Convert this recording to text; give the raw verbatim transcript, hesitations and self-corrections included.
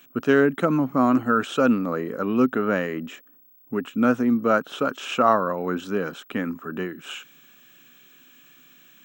But there had come upon her suddenly a look of age, which nothing but such sorrow as this can produce.